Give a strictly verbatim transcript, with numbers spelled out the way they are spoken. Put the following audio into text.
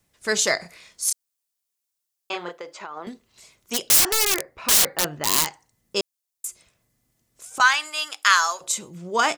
For sure. So, and with the tone. The other part of that is finding out what